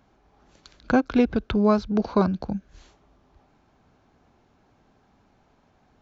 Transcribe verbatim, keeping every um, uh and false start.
как лепят уаз буханку